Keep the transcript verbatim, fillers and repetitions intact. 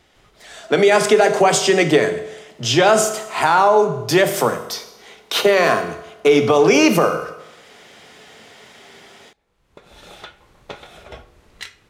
Let me ask you that question again. Just how different can a believer